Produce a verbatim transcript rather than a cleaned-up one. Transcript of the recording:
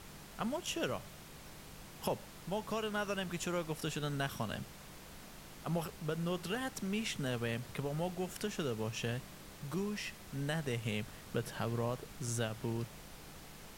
اما چرا؟ خب ما کار نداریم که چرا گفته شده نخوانیم، اما به ندرت میشنویم که با ما گفته شده باشه گوش ندهیم به تورات، زبور